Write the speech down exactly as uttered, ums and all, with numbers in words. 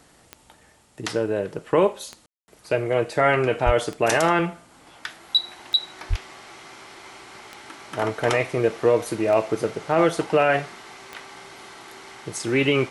These are the, the probes. So I'm going to turn the power supply on. I'm connecting the probes to the outputs of the power supply. It's reading